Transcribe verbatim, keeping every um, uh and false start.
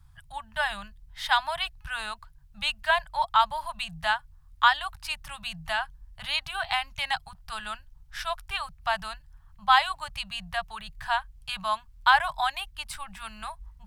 উড্ডয়ন, সামরিক প্রয়োগ, বিজ্ঞান ও আবহবিদ্যা, আলোকচিত্রবিদ্যা, রেডিও অ্যান্টেনা উত্তোলন, শক্তি উৎপাদন, বায়ুগতিবিদ্যা পরীক্ষা এবং আরও অনেক কিছুর জন্য